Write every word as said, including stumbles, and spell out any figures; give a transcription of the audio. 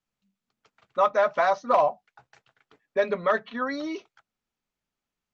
Not that fast at all. Then the Mercury